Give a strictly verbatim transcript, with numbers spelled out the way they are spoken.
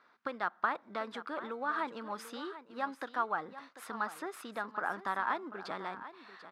pendapat dan juga luahan emosi yang terkawal semasa sidang perantaraan berjalan.